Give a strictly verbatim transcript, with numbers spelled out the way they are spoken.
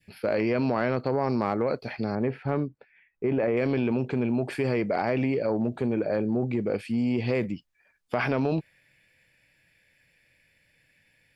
في ايام معينة طبعا مع الوقت احنا هنفهم ايه الايام اللي ممكن الموج فيها يبقى عالي او ممكن ال- الموج يبقى فيه هادي. فاحنا ممكن